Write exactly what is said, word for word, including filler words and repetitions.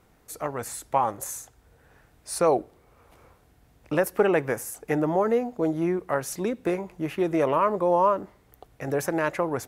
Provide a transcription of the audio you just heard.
a response. So let's put it like this. In the morning, when you are sleeping, you hear the alarm go on, and there's a natural response.